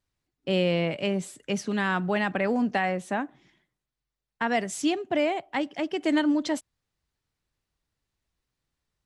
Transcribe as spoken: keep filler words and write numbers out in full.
Eh, es, es una buena pregunta esa. A ver, siempre hay, hay que tener muchas